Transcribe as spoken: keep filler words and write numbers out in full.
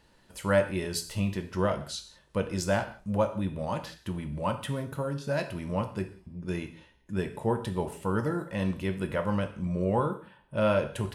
threat is tainted drugs. But is that what we want? Do we want to encourage that? Do we want the the the court to go further and give the government more uh, totality